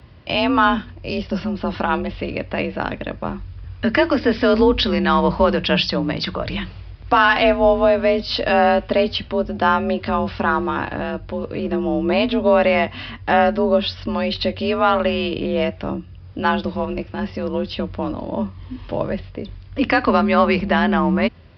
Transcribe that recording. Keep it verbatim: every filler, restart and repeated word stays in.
Ema, isto sam sa Frame Sigeta iz Zagreba. Kako ste se odlučili na ovo hodočašće u Međugorje? Pa evo, ovo je već uh, treći put da mi kao Frama uh, idemo u Međugorje. Uh, dugo smo iščekivali i eto, naš duhovnik nas je odlučio ponovo povesti. I kako vam je ovih dana u Međugorje?